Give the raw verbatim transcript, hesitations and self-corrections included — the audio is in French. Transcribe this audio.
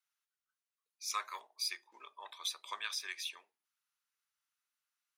Cinq ans s'écoulent entre sa première sélection